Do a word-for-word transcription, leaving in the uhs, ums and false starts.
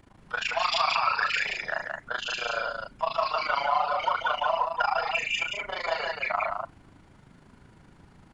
بس ما صار هذا الشيء يعني، بس فقط انه هذا مؤتمر تعيش شو